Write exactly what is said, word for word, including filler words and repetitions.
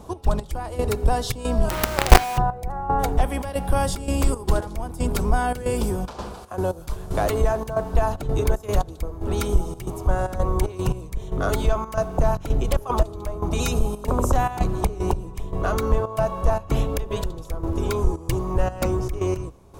Wanna try it to touch me. Everybody crushing you, but I'm wanting to marry you. I know, carry another, you know say I be complete, man, yeah. Now you are matter, it's for my mind inside, yeah. Now me water, baby give me something nice, yeah.